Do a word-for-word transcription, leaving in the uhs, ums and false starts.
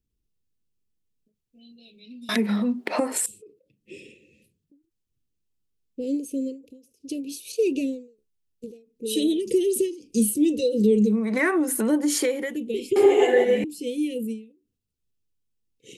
Pardon, pas. Ben sanırım paslayacağım. Hiçbir şey gelmedi. Şu ana kadar sadece ismi doldurdum biliyor musun? Hadi şehre de başlayalım. Şeyi yazayım.